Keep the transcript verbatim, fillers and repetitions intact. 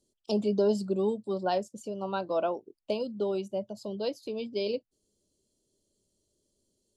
entre dois grupos lá, eu esqueci o nome agora. Tem o dois, né? Então são dois filmes dele.